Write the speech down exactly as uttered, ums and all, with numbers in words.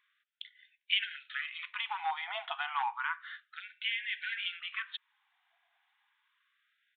Inoltre, il primo movimento dell'opera contiene varie indicazioni